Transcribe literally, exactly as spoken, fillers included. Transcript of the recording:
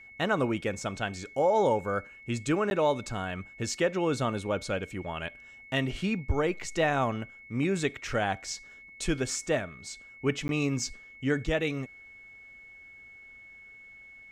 and on the weekend sometimes. He's all over. He's doing it all the time. His schedule is on his website if you want it. And he breaks down music tracks to the stems, which means you're getting